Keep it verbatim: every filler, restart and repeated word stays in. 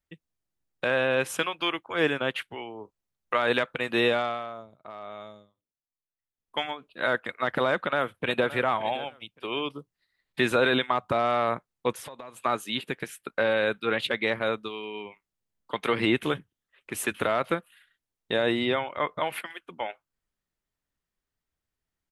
é, sendo duro com ele, né? Tipo, pra ele aprender a, a como é, naquela época, né? Aprender a virar homem e tudo. Fizeram ele matar outros soldados nazistas que, é, durante a guerra do contra o Hitler, que se trata. E aí é um, é um é um filme muito bom.